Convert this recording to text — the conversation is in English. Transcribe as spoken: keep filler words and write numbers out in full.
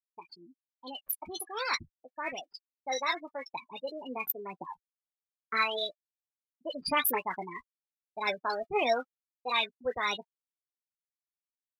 section. And it's a piece of crap. It's garbage. So that was the first step. I didn't invest in myself. I didn't trust myself enough that I would follow through, that I would guide